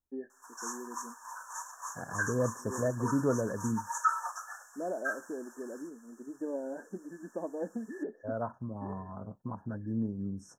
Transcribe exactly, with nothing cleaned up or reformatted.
كبيرة جدا. عادية بشكلها الجديد ولا القديم؟ لا لا القديم، الجديد ده الجديد صعب قوي. رحمة رحمة أحمد دي ميز.